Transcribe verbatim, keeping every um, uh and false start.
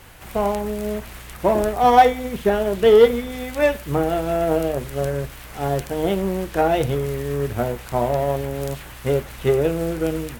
song, for I shall be with mother. I think I heard her call, his children